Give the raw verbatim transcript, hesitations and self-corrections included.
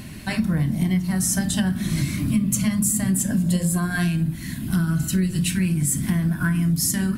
vibrant, and it has such a intense sense of design uh, through the trees, and I am so